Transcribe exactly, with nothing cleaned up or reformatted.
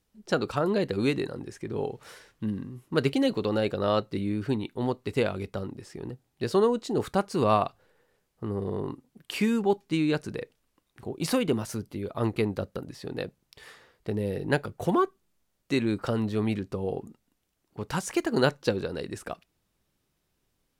ちゃんと考えた上でなんですけど、うんまあ、できないことはないかなっていうふうに思って手を挙げたんですよね。でそのうちのふたつはあの急募っていうやつでこう急いでますっていう案件だったんですよね。でねなんか困ってる感じを見るとこう助けたくなっちゃうじゃないですか。